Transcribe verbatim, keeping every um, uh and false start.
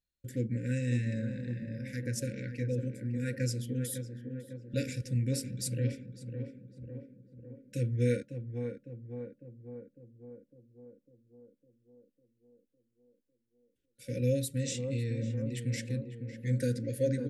تطلب معاه حاجة ساقعة كده وتطلب معاه كذا صوص، لا هتنبسط بصراحة. طب خلاص ماشي، ما عنديش مشكلة. انت هتبقى فاضي